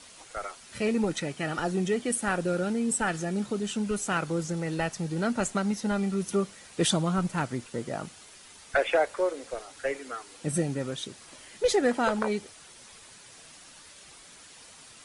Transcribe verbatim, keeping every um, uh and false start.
خیلی متشکرم. از اونجایی که سرداران این سرزمین خودشون رو سرباز ملت میدونن، پس من میتونم این روز رو به شما هم تبریک بگم. تشکر میکنم، خیلی ممنون. زنده باشید. میشه بفرمایید